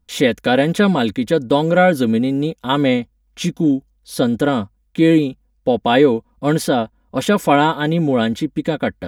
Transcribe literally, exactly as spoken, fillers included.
शेतकारांच्या मालकीच्या दोंगराळ जमनींनी आंबे, चिकू, संत्रां, केळीं, पोपायो, अणसां अश्या फळां आनी मुळांचीं पिकां काडटात.